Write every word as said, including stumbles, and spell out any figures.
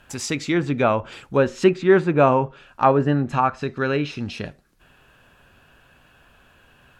to six years ago was six years ago, I was in a toxic relationship.